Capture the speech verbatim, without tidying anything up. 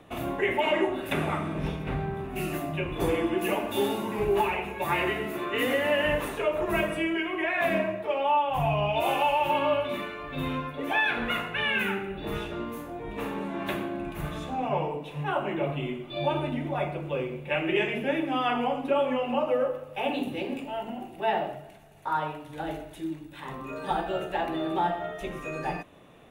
Before you come, you can play with your food like fighting. It's a crazy little game called. So, tell me, Ducky, what would you like to play? Can be anything. I won't tell your mother. Anything? Uh-huh. Well, I'd like to paddle, puddle, dabble in the mud, tick to the back.